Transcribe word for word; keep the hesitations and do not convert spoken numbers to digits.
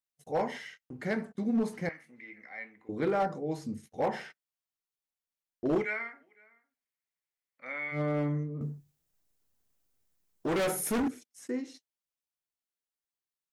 Frosch, du kämpfst, du musst kämpfen gegen einen Gorilla-großen Frosch oder ähm, oder fünfzig